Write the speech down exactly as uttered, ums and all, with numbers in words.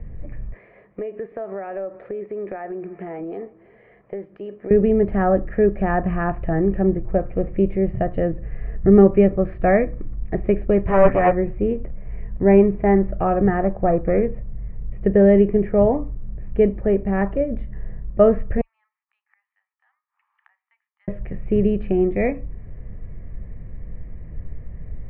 make the Silverado a pleasing driving companion. This deep ruby metallic crew cab half-ton comes equipped with features such as remote vehicle start, a six-way power driver's seat, rain sense automatic wipers, stability control, skid plate package, Bose premium speaker system, a six disc C D changer,